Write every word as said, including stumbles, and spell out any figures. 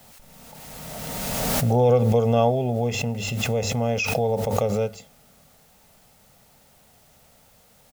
Город Барнаул, восемьдесят восьмая школа показать.